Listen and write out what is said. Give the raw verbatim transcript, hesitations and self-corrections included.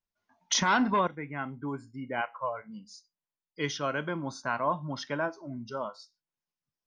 چند بار بگم دزدی در کار نیست؟ اشاره به مستراح مشکل از اونجاست.